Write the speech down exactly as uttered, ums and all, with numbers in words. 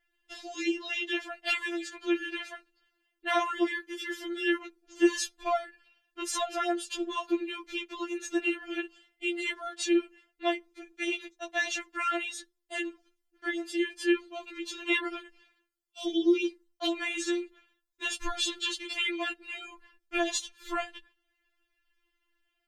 completely different. Everything's completely different. Now, earlier, if you're familiar with this part, but sometimes to welcome new people into the neighborhood, a neighbor or two might bake a batch of brownies and bring them to you to welcome you to the neighborhood. Holy, amazing. This person just became my new best friend.